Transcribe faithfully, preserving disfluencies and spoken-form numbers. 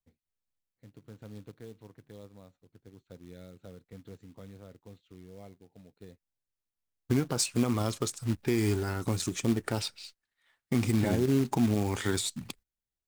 en tu pensamiento, que, ¿por qué te vas más? ¿O qué te gustaría saber que dentro de cinco años haber construido algo como que? A mí me apasiona más bastante la construcción de casas. En Sí, general, como res-